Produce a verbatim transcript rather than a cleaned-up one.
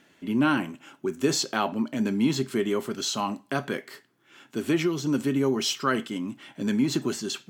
eighty-nine with this album and the music video for the song Epic. The visuals in the video were striking, and the music was this